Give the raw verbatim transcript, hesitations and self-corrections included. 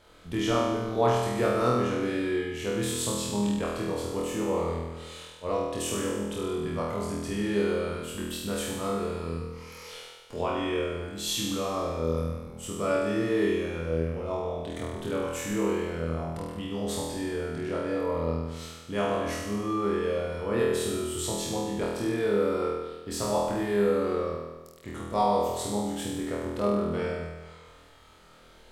Déjà, même moi j'étais gamin, mais j'avais, j'avais ce sentiment de liberté dans cette voiture. Euh, voilà, on était sur les routes euh, des vacances d'été, euh, sur les petites nationales, euh, pour aller euh, ici ou là euh, se balader. Et, euh, et voilà, on décapotait la voiture et euh, en tant que minot, on sentait euh, déjà l'air, euh, l'air dans les cheveux. Et euh, ouais, il y avait ce, ce sentiment de liberté. Euh, et ça me rappelait euh, quelque part, forcément, vu que c'est une décapotable, ben,